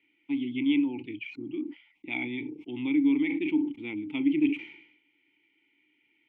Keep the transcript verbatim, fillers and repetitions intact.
yeni yeni ortaya çıkıyordu. Yani onları görmek de çok güzeldi. Tabii ki de çok